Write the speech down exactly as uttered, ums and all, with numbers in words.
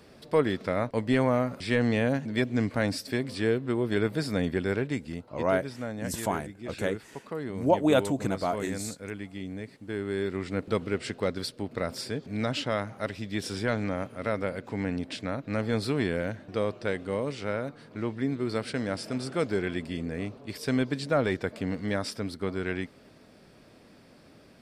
Pospolita objęła ziemię w jednym państwie, gdzie było wiele wyznań, wiele religii. I te wyznania i religie żyły w pokoju. What we are talking about is religijnych, były różne dobre przykłady współpracy. Nasza archidiecezjalna Rada Ekumeniczna nawiązuje do tego, że Lublin był zawsze miastem zgody religijnej i chcemy być dalej takim miastem zgody religijnej.